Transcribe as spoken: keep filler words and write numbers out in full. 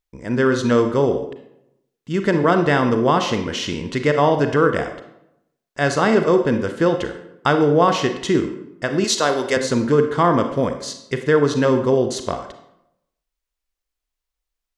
and there is no gold. You can run down the washing machine to get all the dirt out. As I have opened the filter, I will wash it too. At least I will get some good karma points if there was no gold spot.